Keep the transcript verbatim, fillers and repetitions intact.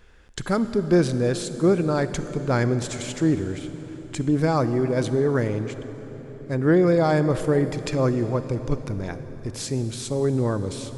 To come to business, Good and I took the diamonds to Streeter's to be valued as we arranged, and really I am afraid to tell you what they put them at. It seems so enormous.